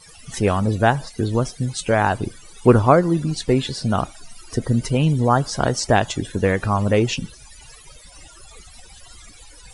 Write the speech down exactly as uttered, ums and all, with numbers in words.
A town as vast as Westminster Abbey would hardly be spacious enough to contain life-size statues for their accommodation.